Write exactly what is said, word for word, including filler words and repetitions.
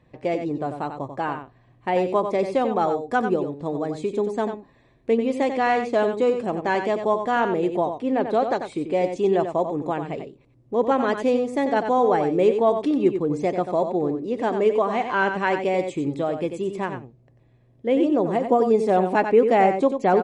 嘅現代化國家，係國際商貿、金融同運輸中心，並與世界上最強大嘅國家美國建立咗特殊嘅戰略伙伴關係。奧巴馬稱新加坡為美國堅如磐石嘅伙伴，以及美國喺亞太嘅存在嘅支撐。李顯龍喺國宴上發表嘅祝酒